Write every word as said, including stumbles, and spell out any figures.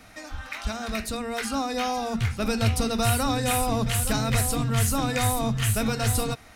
كعبة رزايا قبلت البرايا كعبة رزايا قبلت